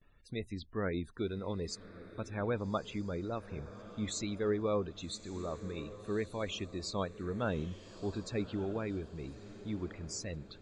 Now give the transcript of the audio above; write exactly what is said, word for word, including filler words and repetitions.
Smith is brave, good and honest, but however much you may love him, you see very well that you still love me, for if I should decide to remain, or to take you away with me, you would consent.